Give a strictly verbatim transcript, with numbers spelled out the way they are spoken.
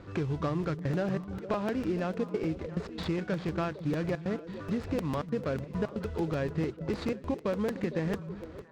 के हुकाम का कहना है पहाड़ी इलाके में एक ऐसे शेर का शिकार किया गया है जिसके माथे पर दर्द हो गए थे। इस शेर को परमिट के तहत